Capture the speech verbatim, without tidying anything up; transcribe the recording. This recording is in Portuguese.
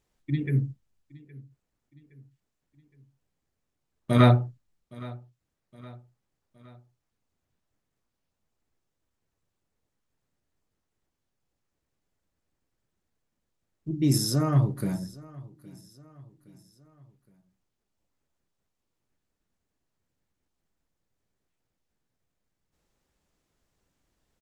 Ah, que bizarro, cara.